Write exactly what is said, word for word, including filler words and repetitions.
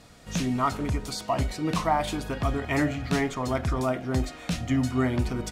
So you're not going to get the spikes and the crashes that other energy drinks or electrolyte drinks do bring to the